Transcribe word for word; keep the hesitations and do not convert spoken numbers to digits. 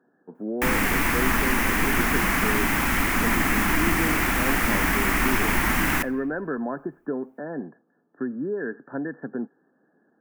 of war, inflation, and and remember, markets don't end. For years, pundits have been